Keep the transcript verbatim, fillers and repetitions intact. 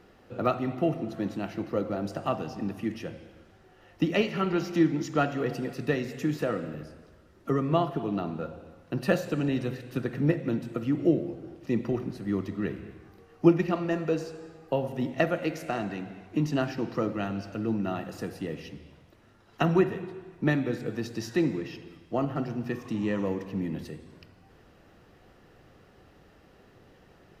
about the importance of international programmes to others in the future. The eight hundred students graduating at today's two ceremonies, a remarkable number and testimony to, to the commitment of you all to the importance of your degree, will become members of the ever-expanding International Programmes Alumni Association, and with it, members of this distinguished one hundred fifty year old community.